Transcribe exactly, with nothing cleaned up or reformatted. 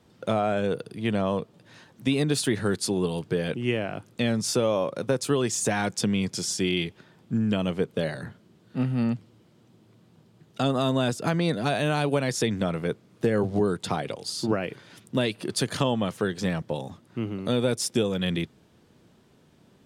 uh, you know, the industry hurts a little bit. Yeah. And so that's really sad to me to see none of it there. Mm-hmm. Unless, I mean, I, and I when I say none of it, there were titles. Right. Like Tacoma, for example. Mm-hmm. Uh, that's still an indie